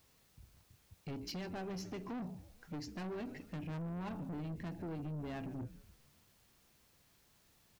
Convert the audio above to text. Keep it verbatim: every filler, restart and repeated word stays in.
Etxea babesteko, kristauek erramua bedeinkatu egin behar du.